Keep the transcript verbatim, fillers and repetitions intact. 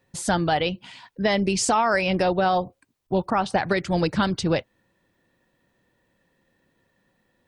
somebody than be sorry and go, well, we'll cross that bridge when we come to it.